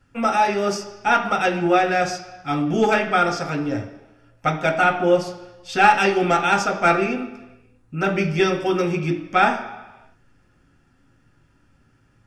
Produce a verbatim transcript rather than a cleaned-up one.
maayos at maaliwalas ang buhay para sa kanya. Pagkatapos, siya ay umaasa pa rin na bigyan ko ng higit pa